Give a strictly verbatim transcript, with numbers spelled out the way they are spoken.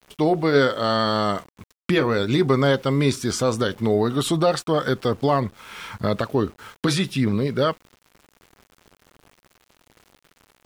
чтобы, первое, либо на этом месте создать новое государство, это план такой позитивный, да,